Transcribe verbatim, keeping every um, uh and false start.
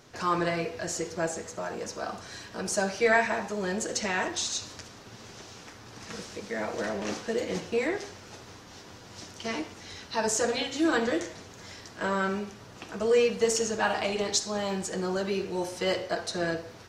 accommodate a six by six body as well. Um, so here I have the lens attached. I'll figure out where I want to put it in here. Okay, have a seventy to two hundred. Um, I believe this is about an eight inch lens, and the Libby will fit up to